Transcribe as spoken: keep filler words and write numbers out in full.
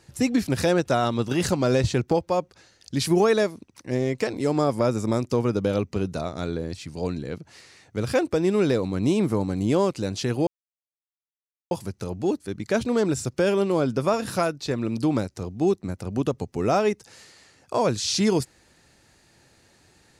אציג בפניכם את המדריך המלא של פופ-אפ לשבורי לב. כן, יום אהבה זה זמן טוב לדבר על פרידה, על שברון לב, ולכן פנינו לאומנים ואומניות, לאנשי רוח ותרבות, וביקשנו מהם לספר לנו על דבר אחד שהם למדו מהתרבות, מהתרבות הפופולרית, או על שיר או